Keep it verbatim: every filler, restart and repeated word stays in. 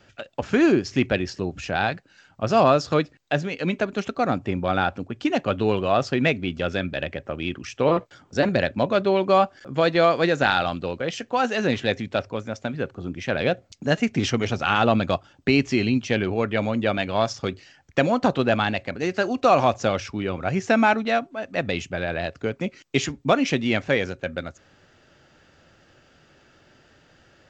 A fő slippery slope-ság az az, hogy ez mint amit most a karanténban látunk, hogy kinek a dolga az, hogy megvédje az embereket a vírustól, az emberek maga dolga, vagy, a, vagy az állam dolga. És akkor az, ezen is lehet vitatkozni, aztán vitatkozunk is eleget, de hát itt is, hogy az állam, meg a pé cé lincselő hordja mondja meg azt, hogy te mondhatod-e már nekem, de te utalhatsz-e a súlyomra, hiszen már ugye ebbe is bele lehet kötni, és van is egy ilyen fejezet ebben a